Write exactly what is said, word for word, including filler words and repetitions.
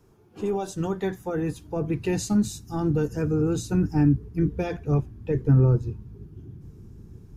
He was noted for his publications on the evolution and impact of technology.